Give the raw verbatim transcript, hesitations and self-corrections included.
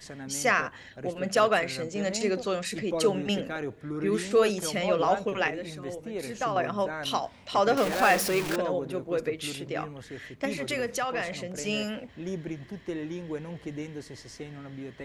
下，我们交感神经的这个作用是可以救命的。比如说以前有老虎来的时候，我们知道了，然后跑跑得很快，所以可能我们就不会被吃掉。但是这个交感神经